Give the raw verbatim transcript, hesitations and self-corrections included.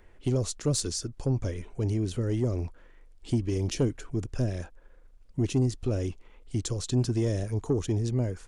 He lost Drusus at Pompey when he was very young, he being choked with a pear, which in his play he tossed into the air and caught in his mouth.